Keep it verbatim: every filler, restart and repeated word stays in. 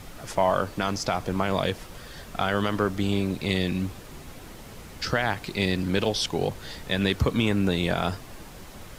far, nonstop in my life. I remember being in track in middle school, and they put me in the uh,